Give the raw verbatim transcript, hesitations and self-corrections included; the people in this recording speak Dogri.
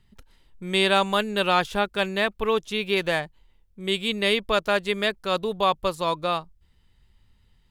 मेरा मन निराशा कन्नै भरोची गेदा ऐ, मिगी नेईं पता जे में कदूं बापस औगा।